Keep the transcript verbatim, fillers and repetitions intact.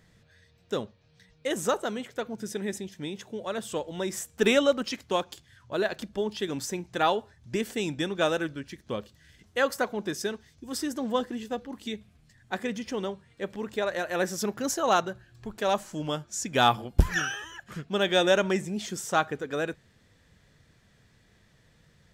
Então, exatamente o que está acontecendo recentemente com, olha só, uma estrela do TikTok. Olha a que ponto chegamos, Central defendendo galera do TikTok. É o que está acontecendo e vocês não vão acreditar por quê. Acredite ou não, é porque ela, ela está sendo cancelada porque ela fuma cigarro. Mano, a galera mais enche o saco, a galera...